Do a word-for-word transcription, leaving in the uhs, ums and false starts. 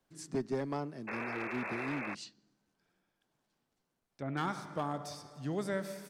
It's the German and then I will read the English. Danach bat Josef